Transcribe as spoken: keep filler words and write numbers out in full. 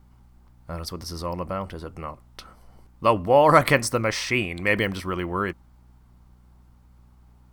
That is what this is all about, is it not? The war against the machine. Maybe I'm just really worried.